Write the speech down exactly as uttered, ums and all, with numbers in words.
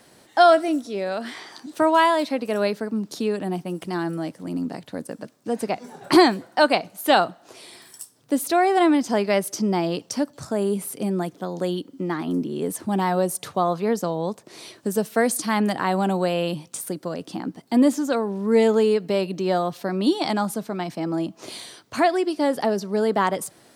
Oh, thank you. For a while, I tried to get away from cute, and I think now I'm like leaning back towards it, but that's okay. Okay, so the story that I'm going to tell you guys tonight took place in like the late nineties when I was twelve years old. It was the first time that I went away to sleepaway camp. And this was a really big deal for me and also for my family, partly because I was really bad at